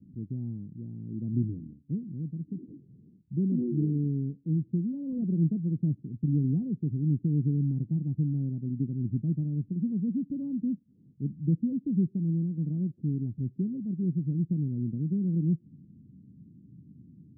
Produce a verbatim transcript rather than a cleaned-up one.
pues ya, ya irán viniendo, ¿eh? ¿No le parece? Bueno, eh, enseguida le voy a preguntar por esas prioridades que según ustedes deben marcar la agenda de la política municipal para los próximos meses, pero antes, eh, decía usted esta mañana, Conrado, que la gestión del Partido Socialista en el Ayuntamiento de Logroño